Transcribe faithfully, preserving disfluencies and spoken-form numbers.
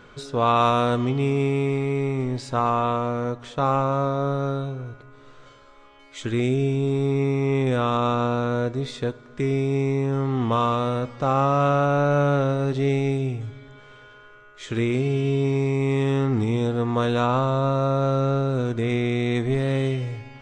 स्वामिनी साक्षात् श्री आदिशक्ति माताजी श्री निर्मला देव्यै